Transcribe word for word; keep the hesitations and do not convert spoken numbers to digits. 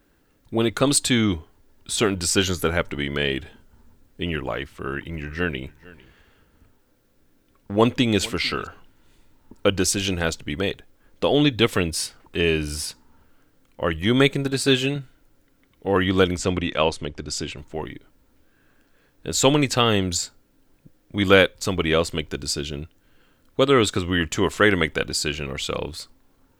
When it comes to certain decisions that have to be made in your life or in your journey, one thing is for sure. A decision has to be made. The only difference is, are you making the decision or are you letting somebody else make the decision for you? And so many times we let somebody else make the decision, whether it was because we were too afraid to make that decision ourselves,